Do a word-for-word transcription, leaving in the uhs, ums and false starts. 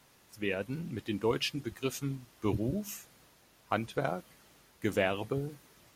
werden mit den deutschen Begriffen Beruf, Handwerk, Gewerbe,